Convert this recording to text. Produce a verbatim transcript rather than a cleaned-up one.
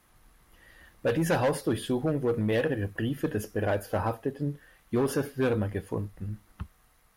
Bei dieser Hausdurchsuchung wurden mehrere Briefe des bereits verhafteten Josef Wirmer gefunden.